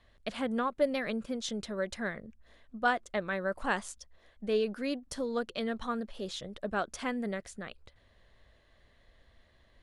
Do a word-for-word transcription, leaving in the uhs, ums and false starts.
It had not been their intention to return, but, at my request, they agreed to look in upon the patient about ten the next night.